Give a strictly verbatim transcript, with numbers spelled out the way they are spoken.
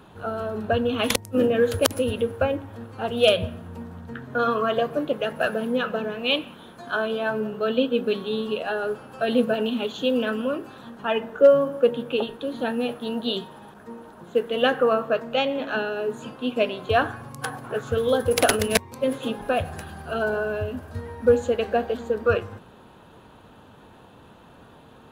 uh, Bani Hashim meneruskan kehidupan harian. uh, Walaupun terdapat banyak barangan uh, yang boleh dibeli uh, oleh Bani Hashim, namun harga ketika itu sangat tinggi. Setelah kewafatan uh, Siti Khadijah, Rasulullah tetap meneruskan sifat uh, bersedekah tersebut.